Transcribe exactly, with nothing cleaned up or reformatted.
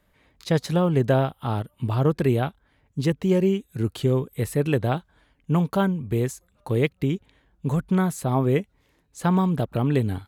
ᱪᱟᱪᱞᱟᱣ ᱞᱮᱫᱟ ᱟᱨ ᱵᱷᱟᱨᱚᱛ ᱨᱮᱭᱟᱜ ᱡᱟᱹᱛᱤᱭᱟᱹᱨᱤ ᱨᱩᱠᱷᱤᱭᱟᱹᱣ ᱮᱥᱮᱨ ᱞᱮᱫᱟ ᱱᱚᱝᱠᱟᱱ ᱵᱮᱥ ᱠᱚᱭᱮᱠᱴᱤ ᱜᱷᱚᱴᱚᱱᱟ ᱥᱟᱣ ᱮ ᱥᱟᱢᱟᱝ ᱫᱟᱯᱨᱟᱢ ᱞᱮᱱᱟ ᱾